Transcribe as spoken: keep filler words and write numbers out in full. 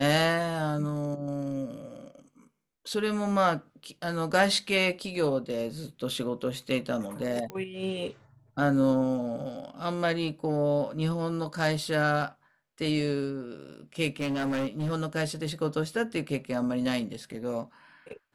ええ、あのーそれもまあ、きあの、外資系企業でずっと仕事していたのかっで、こいい。あのーあんまりこう、日本の会社っていう経験があんまり、日本の会社で仕事をしたっていう経験があんまりないんですけど、